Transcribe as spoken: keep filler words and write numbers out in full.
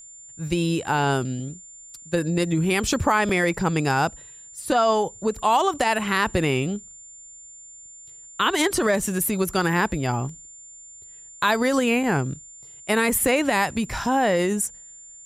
the um, the New Hampshire primary coming up. So with all of that happening, I'm interested to see what's going to happen, y'all. I really am. And I say that because